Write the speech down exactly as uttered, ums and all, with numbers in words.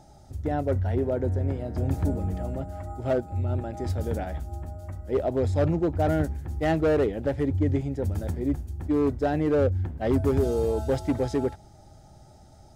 त्यहाँबाट घाइबाट चाहिँ नि यहाँ जोङफु भन्ने ठाउँमा गुफामा मान्छे सरेर आयो है। अब सर्नुको कारण त्यहाँ गएर हेर्दाखेरि के देखिन्छ भन्दाखेरि त्यो जहाँनिर घाइको बस्ती बसेको